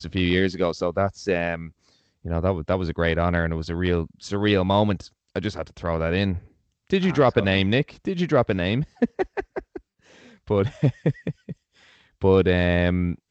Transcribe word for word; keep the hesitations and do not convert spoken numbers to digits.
a few years ago. So that's um, you know, that was that was a great honor, and it was a real surreal moment. I just had to throw that in. Did you ah, drop a name, Nick? Did you drop a name? but but um,